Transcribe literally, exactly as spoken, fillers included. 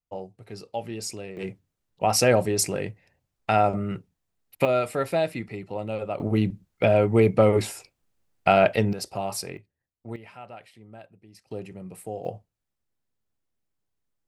because obviously, well, I say obviously, um, for for a fair few people, I know that we uh, we're both uh, in this party. We had actually met the Beast clergyman before.